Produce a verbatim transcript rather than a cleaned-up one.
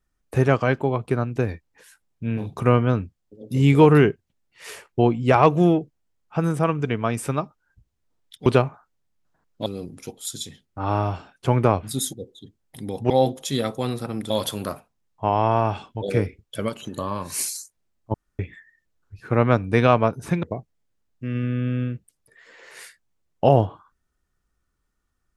대략 알 것 같긴 한데, 음, 그러면 이거를 뭐 야구 하는 사람들이 많이 쓰나? 보자. 맞아, 무조건 쓰지. 아, 안 정답. 쓸 수가 없지. 뭐, 뭐, 어, 혹시 야구하는 사람들, 어, 정답. 아, 어, 오케이. 잘 맞춘다. 오케이. 그러면 내가 마- 생각, 음, 어,